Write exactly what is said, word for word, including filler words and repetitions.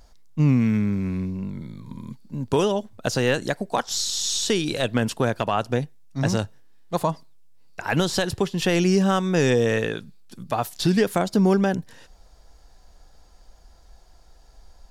Mm, både og. Altså, jeg, jeg kunne godt se, at man skulle have Grabara tilbage. Mm-hmm. Altså, hvorfor? Der er noget salgspotentiale i ham. Øh, var tidligere første målmand.